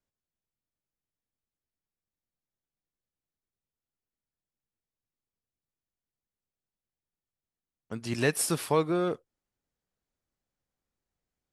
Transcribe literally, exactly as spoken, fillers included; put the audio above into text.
Und die letzte Folge,